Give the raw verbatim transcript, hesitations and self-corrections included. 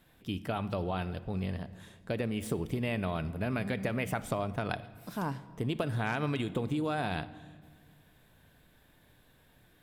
กี่กรัมต่อวันอะไรพวกนี้นะฮะก็จะมีสูตรที่แน่นอนเพราะนั้นมันก็จะไม่ซับซ้อนเท่าไหร่ค่ะทีนี้ปัญหามันมาอยู่ตรงที่ว่า